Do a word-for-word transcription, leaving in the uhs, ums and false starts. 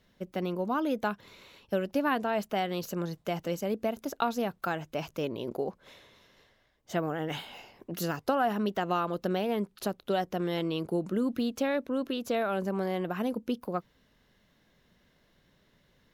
Sitten niin kuin valita, jouduttiin vähän taistelemaan niissä semmoisissa tehtävissä. Eli periaatteessa asiakkaille tehtiin niin kuin semmoinen, se saattoi olla ihan mitä vaan, mutta meidän saattoi tulla tämmöinen niin kuin Blue Peter. Blue Peter on semmoinen vähän niin kuin pikkukakka.